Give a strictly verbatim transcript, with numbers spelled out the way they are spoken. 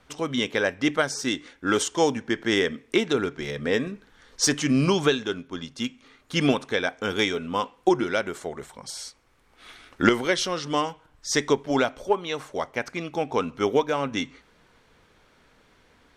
bien qu'elle a dépassé le score du P P M et de l'E P M N, c'est une nouvelle donne politique qui montre qu'elle a un rayonnement au-delà de Fort-de-France. Le vrai changement, c'est que pour la première fois, Catherine Conconne peut regarder